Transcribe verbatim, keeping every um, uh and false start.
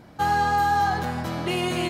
đi.